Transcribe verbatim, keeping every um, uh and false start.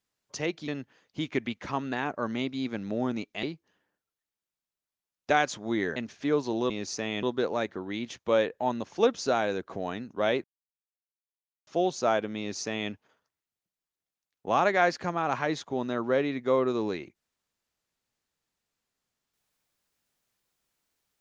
take, even he could become that, or maybe even more in the A. That's weird and feels a little, is saying a little bit like a reach. But on the flip side of the coin, right, full side of me is saying a lot of guys come out of high school and they're ready to go to the league.